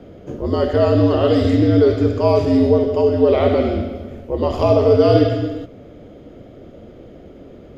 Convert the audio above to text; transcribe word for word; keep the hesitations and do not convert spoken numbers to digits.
وما كانوا عليه من الاعتقاد والقول والعمل وما خالف ذلك